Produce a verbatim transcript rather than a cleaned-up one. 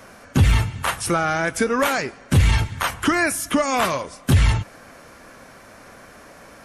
Slide to the right. Crisscross.